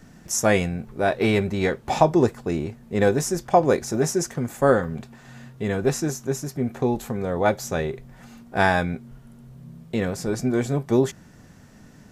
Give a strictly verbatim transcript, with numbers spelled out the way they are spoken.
saying that A M D are publicly, you know, this is public, so this is confirmed. You know, this is this has been pulled from their website. Um, you know, so there's, there's no bullshit.